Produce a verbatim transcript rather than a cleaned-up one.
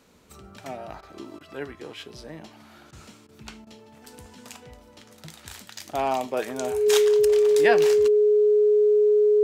Uh, ooh, there we go, Shazam. Um, but, you know, yeah.